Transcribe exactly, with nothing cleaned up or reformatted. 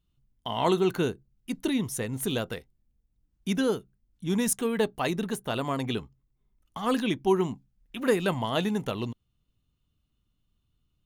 ആളുകൾക്ക് ഇത്രയും സെൻസ് ഇല്ലാത്തെ! ഇത് യുനെസ്കോയുടെ പൈതൃക സ്ഥലമാണെങ്കിലും ആളുകൾ ഇപ്പോഴും ഇവിടെയെല്ലാം മാലിന്യം തള്ളുന്നു.